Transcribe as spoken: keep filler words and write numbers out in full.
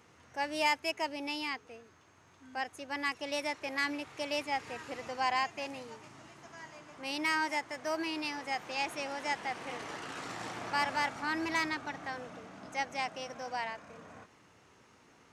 कभी आते कभी नहीं आते, पर्ची बना के ले जाते, नाम लिख के ले जाते, फिर दोबारा आते नहीं। महीना हो जाता, दो महीने हो जाते, ऐसे हो जाता, फिर बार बार फोन मिलाना पड़ता उनको, जब जाके एक दो बार आते।